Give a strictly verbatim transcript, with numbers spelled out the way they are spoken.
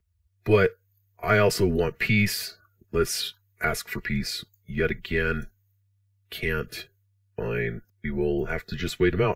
But I also want peace. Let's ask for peace yet again. Can't. Fine. We will have to just wait him out.